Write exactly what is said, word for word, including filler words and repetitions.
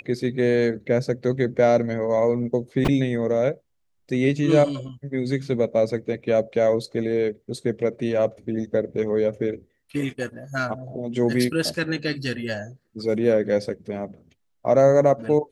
किसी के कह सकते हो कि प्यार में हो और उनको फील नहीं हो रहा है, तो ये चीज़ हम्म आप हम्म हम्म। म्यूजिक से बता सकते हैं कि आप क्या उसके लिए, उसके प्रति आप फील करते हो, या फिर फील कर रहे हैं, हाँ हाँ। आपको जो भी एक्सप्रेस करने का एक जरिया है। जरिया है कह सकते हैं आप। और अगर आपको बिल्कुल।